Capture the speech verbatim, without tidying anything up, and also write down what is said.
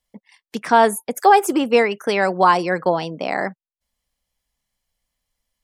because it's going to be very clear why you're going there.